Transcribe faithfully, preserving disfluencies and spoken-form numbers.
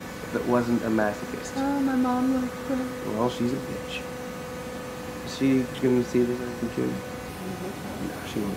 that wasn't a masochist. Oh, my mom likes her. Well, she's a bitch. Is she gonna see this on YouTube? No, she won't.